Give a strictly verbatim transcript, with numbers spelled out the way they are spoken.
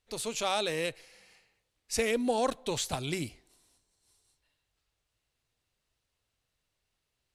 sociale è: se è morto sta lì.